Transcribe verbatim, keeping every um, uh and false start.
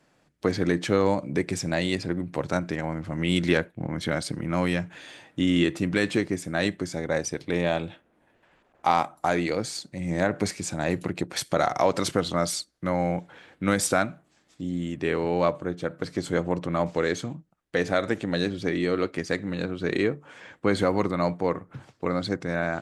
pues el hecho de que estén ahí es algo importante, digamos, mi familia, como mencionaste, mi novia, y el simple hecho de que estén ahí, pues agradecerle al, a, a Dios en general, pues que están ahí, porque pues para a otras personas no, no están, y debo aprovechar pues que soy afortunado por eso. A pesar de que me haya sucedido lo que sea que me haya sucedido, pues soy afortunado por, por no sé, tener